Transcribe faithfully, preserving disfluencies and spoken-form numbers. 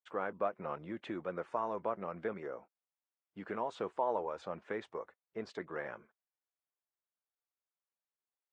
subscribe button on YouTube and the follow button on Vimeo. You can also follow us on Facebook, Instagram,